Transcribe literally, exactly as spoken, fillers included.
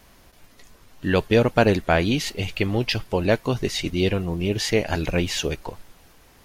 Lo peor para el país es que muchos polacos decidieron unirse al rey sueco.